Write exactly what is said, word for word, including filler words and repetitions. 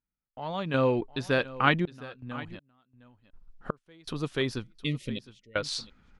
All I know is that I do not know him. Her face was a face of infinite distress.